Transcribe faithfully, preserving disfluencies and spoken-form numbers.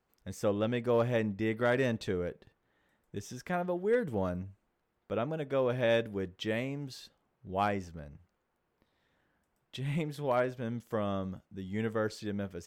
And so let me go ahead and dig right into it. This is kind of a weird one, but I'm going to go ahead with James Wiseman. James Wiseman from the University of Memphis.